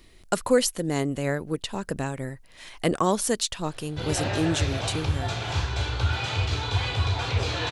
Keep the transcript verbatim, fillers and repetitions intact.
Of course the men there would talk about her, and all such talking was an injury to her.